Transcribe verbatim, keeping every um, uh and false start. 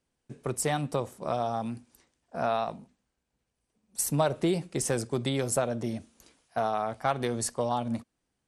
procentov um, uh, smrti, ki se zgodijo zaradi uh, kardiovaskularnih